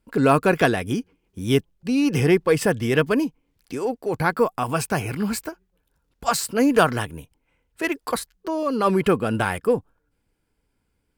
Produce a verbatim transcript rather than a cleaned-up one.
लकरका लागि यति धेरै पैसा दिएर पनि त्यो कोठाको अवस्था हेर्नुहोस् त। पस्नै डर लाग्ने, फेरि कस्तो नमिठो गन्ध आएको!